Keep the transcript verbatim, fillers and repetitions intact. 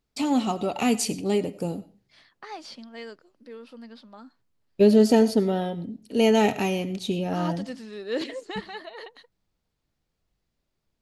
唱了好多爱情类的歌，爱情类的歌，比如说那个什么比如说像什么恋爱 I M G 啊，啊，对对对对对，